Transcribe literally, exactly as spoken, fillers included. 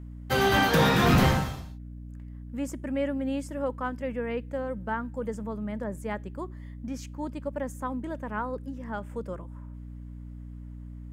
Vice-Primeiro-Ministro e Country Director Banco de Desenvolvimento Asiático discute cooperação bilateral e futuro.